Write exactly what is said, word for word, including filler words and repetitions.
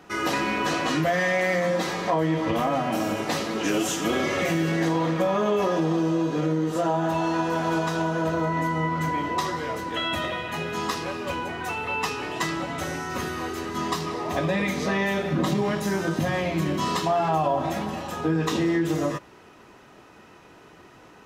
Man, are you blind? Just look in your mother's eyes. And then he said, we went through the pain and smiled through the tears and the